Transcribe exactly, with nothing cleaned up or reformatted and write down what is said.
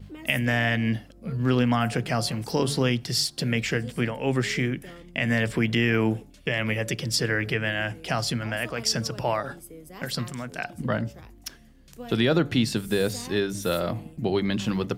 and then really monitor calcium closely to to make sure we don't overshoot. And then if we do, then we have to consider giving a calcium mimetic like Sensipar or something like that. Right. So the other piece of this is uh, what we mentioned with the